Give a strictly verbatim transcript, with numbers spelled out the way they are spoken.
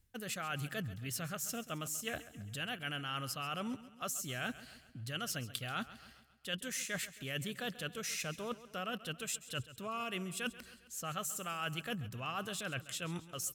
दशाधिकद्विसहस्रतमस्य जनगणनानुसारम् अस्य जनसंख्या चतुष्षष्ट्यधिकचतुश्शतोत्तरचतुश्चत्वारिंशत् सहस्राधिकद्वादशलक्षम् अस्ति।